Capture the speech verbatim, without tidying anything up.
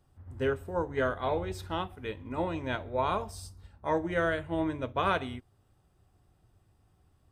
Therefore, we are always confident, knowing that whilst or we are at home in the body,